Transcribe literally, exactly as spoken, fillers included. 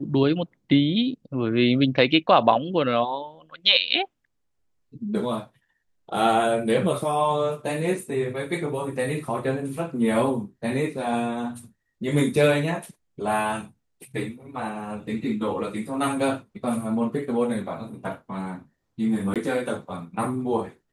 đuối một tí, bởi vì mình thấy cái quả bóng của nó nó nhẹ ấy. Đúng rồi. À, nếu mà so tennis thì với pickleball thì tennis khó chơi hơn rất nhiều. Tennis là như mình chơi nhá, là tính mà tính trình độ là tính theo năm cơ. Còn môn pickleball này bạn có thể tập mà như người mới chơi tập khoảng năm buổi